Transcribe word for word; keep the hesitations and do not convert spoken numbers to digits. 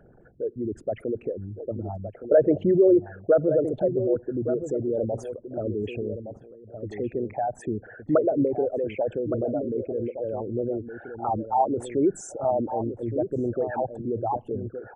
that you'd expect from a kitten. But, um, but I think he really represents the type of work that we do at Save the Animals Foundation, to take in cats who might not make it at other shelters, might not make it in, you know, living um, out in the streets, um, and, and get them in great health to be adopted.